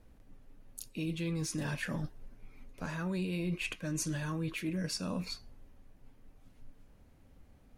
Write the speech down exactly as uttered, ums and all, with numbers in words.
Aging is natural, but how we age depends on how we treat ourselves.